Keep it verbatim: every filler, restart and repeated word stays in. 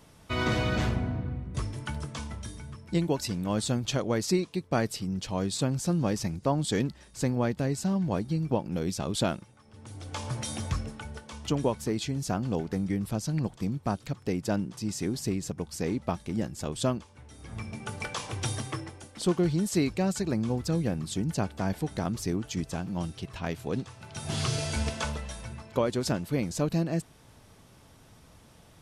英國前外相卓慧思擊敗前財相辛偉誠當選，成為第三位英國女首相。中國四川省瀘定縣發生六點八級地震，至少四十六死，百幾人受傷。數據顯示，加息令澳洲人選擇大幅減少住宅按揭貸款。各位早晨，歡迎收聽 S